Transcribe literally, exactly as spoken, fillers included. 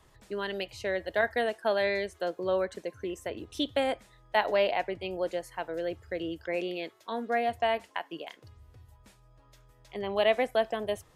You want to make sure the darker the colors, the lower to the crease that you keep it. That way everything will just have a really pretty gradient ombre effect at the end. And then whatever's left on this